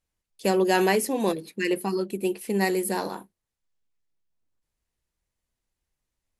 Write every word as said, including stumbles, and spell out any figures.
que é o lugar mais romântico. Ele falou que tem que finalizar lá.